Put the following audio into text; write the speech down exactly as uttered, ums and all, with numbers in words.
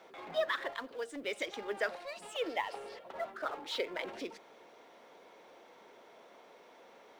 Wir machen am großen Wässerchen unser Füßchen nass. Nun komm schön, mein Pfiff.